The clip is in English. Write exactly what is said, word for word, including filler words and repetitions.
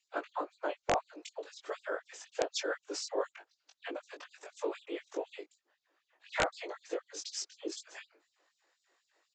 That one night Robin told his brother of his adventure of the sword, and of the death of the Lady of the Lake, and how King Arthur was displeased with him.